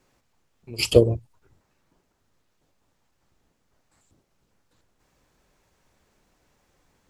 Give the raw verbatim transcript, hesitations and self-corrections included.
مش طبعا.